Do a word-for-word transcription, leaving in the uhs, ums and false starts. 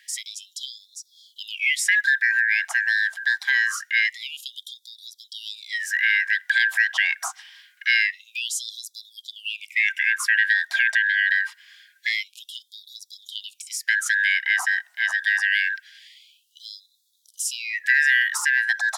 cities and towns. And you use simply by the rights of life because uh, the only thing the company has been doing is uh, been paying for jobs. Um, Mercy has been looking at even further at sort of a counter-narrative. Um, the company has been kind of dispensing it as it, as it goes around. Um, so those are some of the